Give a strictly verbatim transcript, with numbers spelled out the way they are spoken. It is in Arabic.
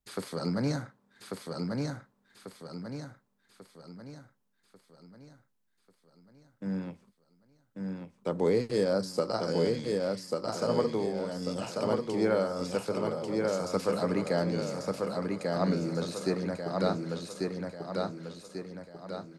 في في ألمانيا في في ألمانيا في في ألمانيا في في ألمانيا في في ألمانيا في في ألمانيا امم امم طب وايه يا اسطى؟ لا طب وايه يعني يا اسطى؟ بس لا انا برضو يعني احتمال كبيره اسافر كبيره اسافر امريكا، يعني اسافر امريكا، اعمل ماجستير هناك وبتاع، اعمل ماجستير هناك وبتاع، ماجستير هناك وبتاع.